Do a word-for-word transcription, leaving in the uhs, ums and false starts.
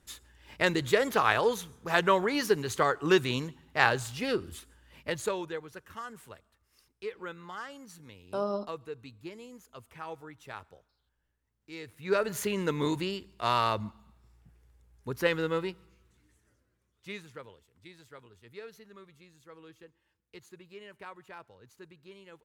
And the Gentiles had no reason to start living as Jews. And so there was a conflict. It reminds me oh. of the beginnings of Calvary Chapel. If you haven't seen the movie, um, what's the name of the movie? Jesus Revolution. Jesus Revolution. If you haven't seen the movie Jesus Revolution, it's the beginning of Calvary Chapel. It's the beginning of,